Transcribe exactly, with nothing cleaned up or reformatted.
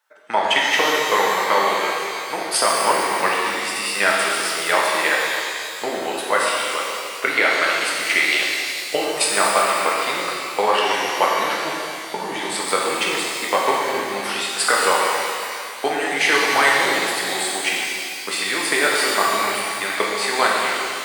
Молчит человек, ровно кого-то. Ну, со мной можете не стесняться, засмеялся я. Ну вот, спасибо. Приятное исключение. Он снял один ботинок, положил его в подмышку, погрузился в задумчивость и потом, улыбнувшись, сказал: помню еще в моей молодости был случай. Поселился я со знакомым студентом в Силании.